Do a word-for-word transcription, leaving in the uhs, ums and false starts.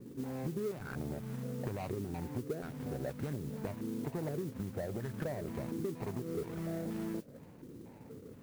Idee hanno quella romantica della pianista e quella ritmica ed elettronica del produttore.